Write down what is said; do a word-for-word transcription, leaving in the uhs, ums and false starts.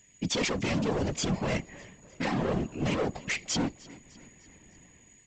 接受别人给我的机会，让我没有机